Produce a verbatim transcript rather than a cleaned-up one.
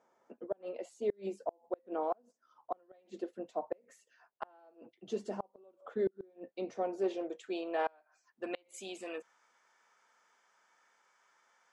running a series of webinars on a range of different topics, um, just to help a lot of crew who are in, in transition between uh, the mid-season and